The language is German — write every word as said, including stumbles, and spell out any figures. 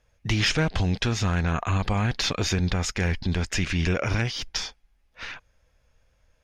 Die Schwerpunkte seiner Arbeit sind das geltende Zivilrecht